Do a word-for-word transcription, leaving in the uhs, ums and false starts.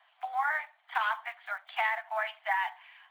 four topics or categories that